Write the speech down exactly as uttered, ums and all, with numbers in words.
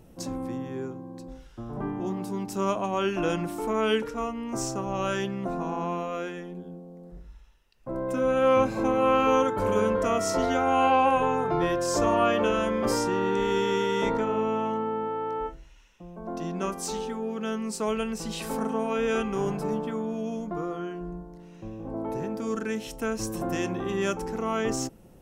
wird und unter allen Völkern sein Heil. Der Herr krönt das Jahr mit seinem Segen. Die Nationen sollen sich freuen und jubeln, denn du richtest den Erdkreis